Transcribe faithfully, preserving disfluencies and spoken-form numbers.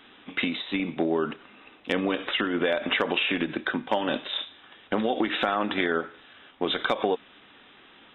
P C board and went through that and troubleshooted the components. And what we found here was a couple of